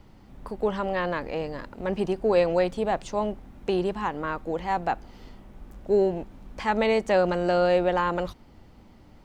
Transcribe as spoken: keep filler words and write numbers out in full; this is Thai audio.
คือกูทำงานหนักเองอะมันผิดที่กูเองเว้ยที่แบบช่วงปีที่ผ่านมากูแทบแบบกูแทบไม่ได้เจอมันเลยเวลามัน